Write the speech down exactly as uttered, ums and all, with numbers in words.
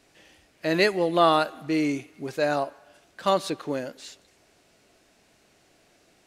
and it will not be without consequence.